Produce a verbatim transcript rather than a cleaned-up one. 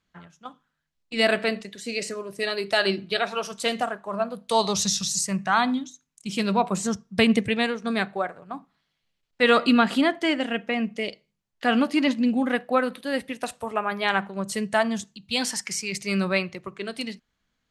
años, ¿no? Y de repente tú sigues evolucionando y tal, y llegas a los ochenta recordando todos esos sesenta años, diciendo, bueno, pues esos veinte primeros no me acuerdo, ¿no? Pero imagínate de repente, claro, no tienes ningún recuerdo, tú te despiertas por la mañana con ochenta años y piensas que sigues teniendo veinte, porque no tienes